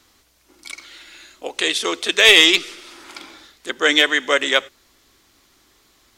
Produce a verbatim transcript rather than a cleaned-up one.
Okay, so today, to bring everybody up